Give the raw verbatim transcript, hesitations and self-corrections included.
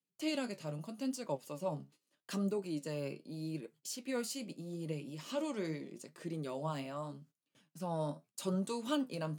디테일하게 다룬 콘텐츠가 없어서 감독이 이제 이 십이월 십이일에 이 하루를 이제 그린 영화예요. 그래서 전두환이란